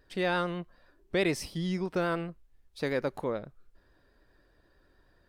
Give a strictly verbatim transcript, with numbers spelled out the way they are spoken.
Пэрис Хилтон, всякое такое.